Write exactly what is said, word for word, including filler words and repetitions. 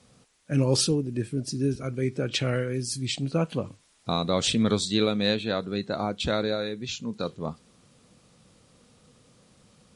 And also the difference is Advaita Acharya is Vishnu Tattva. A dalším rozdílem je, že Advaita Acharya je Vishnu Tattva.